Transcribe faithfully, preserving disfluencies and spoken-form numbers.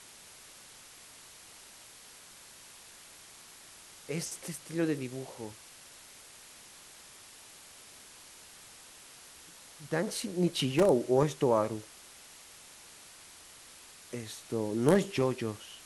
Este estilo de dibujo. Danshi Nichijou o es Toaru. Esto no es JoJo's.